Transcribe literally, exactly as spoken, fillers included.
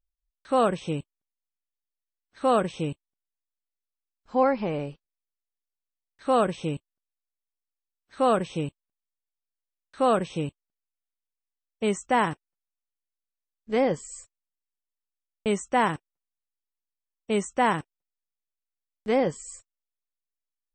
Jorge. Jorge. Jorge. Jorge. Jorge. Jorge. Está. This. Está. Está. This.